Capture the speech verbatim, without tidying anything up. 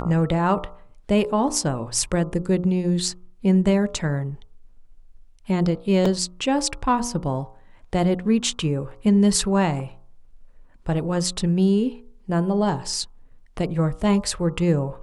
No doubt, they also spread the good news in their turn. And it is just possible that it reached you in this way. But it was to me, nonetheless, that your thanks were due.